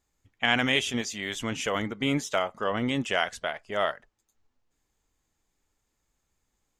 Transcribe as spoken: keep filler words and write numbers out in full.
Animation is used when showing the beanstalk growing in Jack's backyard.